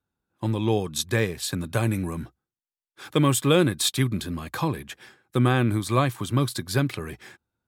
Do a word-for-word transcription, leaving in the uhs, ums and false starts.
on the Lord's dais in the dining room. The most learned student in my college, the man whose life was most exemplary,